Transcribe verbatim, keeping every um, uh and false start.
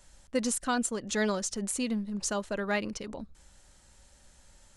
The disconsolate journalist had seated himself at a writing table.